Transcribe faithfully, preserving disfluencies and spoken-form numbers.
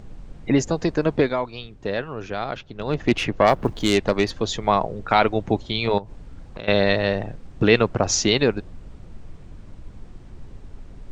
Eles estão tentando pegar alguém interno já, acho que não efetivar, porque talvez fosse uma, um cargo um pouquinho é, pleno para sênior.